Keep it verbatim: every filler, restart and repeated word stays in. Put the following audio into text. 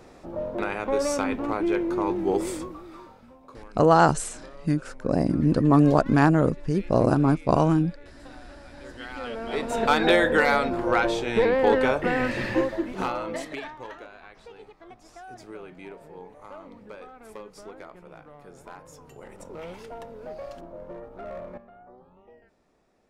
And I had this side project called Wolf. Alas, he exclaimed, among what manner of people am I fallen? It's underground Russian polka, um, speed polka actually. It's, it's really beautiful, um, but folks look out for that because that's where it's at.